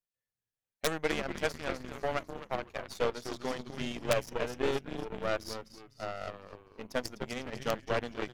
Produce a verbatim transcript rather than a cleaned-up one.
Everybody, I'm testing out a new format for the podcast, so this is going to be less edited, less uh, intense at the beginning. I jump right into the